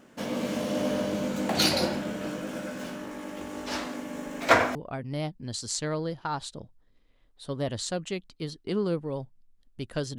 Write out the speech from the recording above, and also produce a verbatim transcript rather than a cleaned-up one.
Are not necessarily hostile, so that a subject is illiberal because it